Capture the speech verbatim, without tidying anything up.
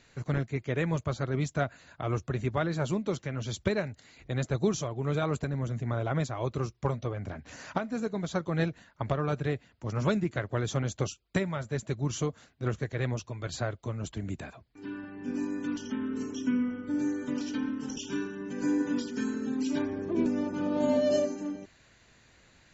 con el que queremos pasar revista a los principales asuntos que nos esperan en este curso. Algunos ya los tenemos encima de la mesa, otros pronto vendrán. Antes de conversar con él, Amparo Latre pues nos va a indicar cuáles son estos temas de este curso de los que queremos conversar con nuestro invitado.